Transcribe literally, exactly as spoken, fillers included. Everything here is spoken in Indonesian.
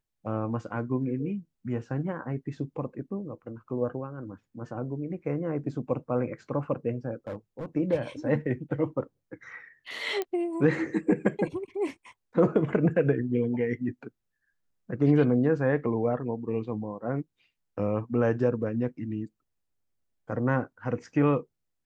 Eh, Mas Agung ini biasanya I T support itu nggak pernah keluar ruangan, Mas. Mas Agung ini kayaknya I T support paling ekstrovert yang saya tahu. Oh tidak, saya introvert. Pernah ada yang bilang kayak gitu. Saking senengnya saya keluar ngobrol sama orang, eh, belajar banyak ini. Karena hard skill